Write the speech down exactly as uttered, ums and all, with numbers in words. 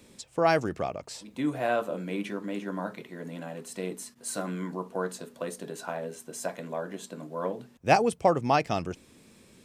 for ivory products. We do have a major, major market here in the United States. Some reports have placed it as high as the second largest in the world. That was part of my conversation.